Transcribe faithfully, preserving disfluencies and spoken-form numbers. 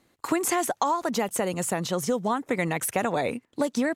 Quince has all the jet-setting essentials you'll want for your next getaway, like European